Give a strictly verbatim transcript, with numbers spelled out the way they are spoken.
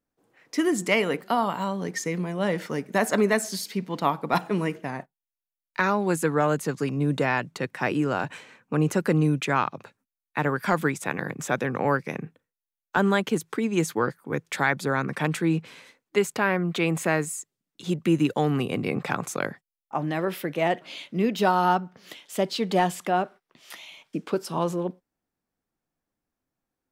to this day, like, oh, Al, like, saved my life. Like, that's, I mean, that's just people talk about him like that. Al was a relatively new dad to Kaila when he took a new job at a recovery center in Southern Oregon. Unlike his previous work with tribes around the country, this time, Jane says, he'd be the only Indian counselor. I'll never forget. New job, sets your desk up. He puts all his little